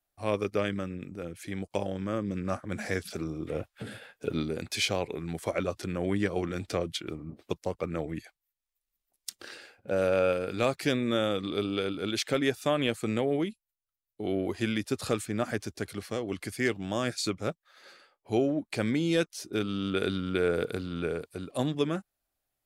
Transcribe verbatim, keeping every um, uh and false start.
هذا دايمًا في مقاومة من ناح من حيث ال الانتشار المفاعلات النووية أو الإنتاج بالطاقة النووية. آه لكن ال ال الإشكالية الثانية في النووي، وهي اللي تدخل في ناحية التكلفة والكثير ما يحسبها، هو كمية ال ال ال الأنظمة